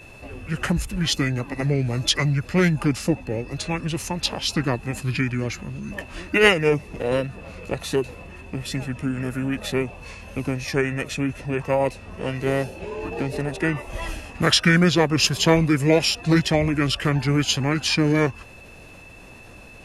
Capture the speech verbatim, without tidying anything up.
You're comfortably staying up at the moment, and you're playing good football, and tonight was a fantastic advert for the J D Welshman League. Yeah, no, um, like I said, we seem to be improving every week, so we're going to train next week, work hard, and uh, go into the next game. Next game is Aberystwyth Town. They've lost late on against Cefn Druid tonight, so uh,